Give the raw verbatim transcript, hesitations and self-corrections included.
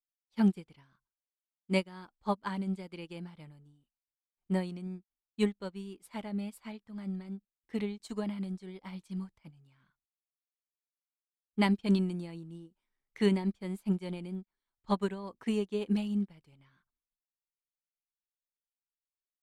형제들아, 내가 법 아는 자들에게 말하노니 너희는 율법이 사람의 살 동안만 그를 주관하는 줄 알지 못하느냐. 남편 있는 여인이 그 남편 생전에는 법으로 그에게 매인 바 되나